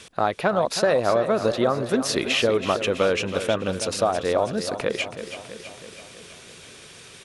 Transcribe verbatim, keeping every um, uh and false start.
I cannot say, however, that young Vincy showed much aversion to feminine society on this occasion.